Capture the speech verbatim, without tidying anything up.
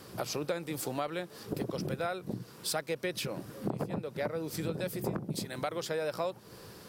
absolutamente infumable que Cospedal saque pecho diciendo que ha reducido el déficit y sin embargo se haya dejado